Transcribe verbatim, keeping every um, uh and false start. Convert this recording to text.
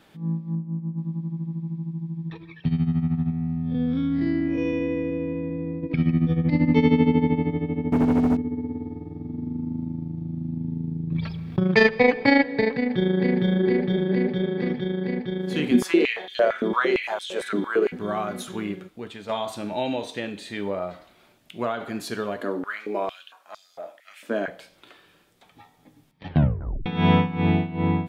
So you can see uh, the Ray has just a really broad sweep, which is awesome, almost into uh, what I would consider like a ring mod uh, effect.